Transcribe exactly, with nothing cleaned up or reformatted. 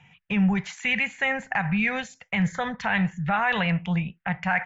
in which citizens abused and sometimes violently attacked